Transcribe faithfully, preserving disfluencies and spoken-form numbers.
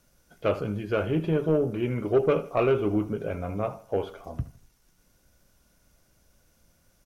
dass in dieser heterogenen Gruppe alle so gut miteinander auskamen.